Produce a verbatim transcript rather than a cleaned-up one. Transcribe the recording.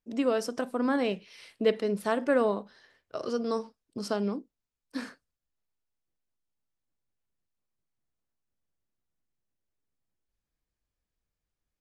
digo, es otra forma de, de pensar, pero, o sea, no, o sea, no.